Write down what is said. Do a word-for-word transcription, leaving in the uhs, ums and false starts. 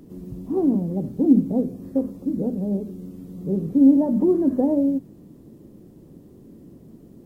la bonne bête sortie de rêve, et vu la bonne bête